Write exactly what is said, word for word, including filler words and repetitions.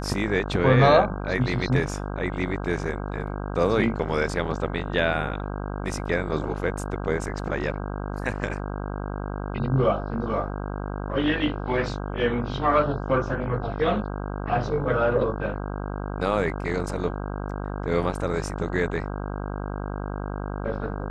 Sí, de hecho, Por eh, nada. hay Sí, sí, sí. límites, hay límites en, en todo y Sí. como decíamos también ya ni siquiera en los buffets te puedes explayar. Sin duda, sin duda. Oye, Eric, pues eh, muchísimas gracias por esta conversación. Ha sido un verdadero placer. No, de qué, Gonzalo. Te veo más tardecito, cuídate. Perfecto.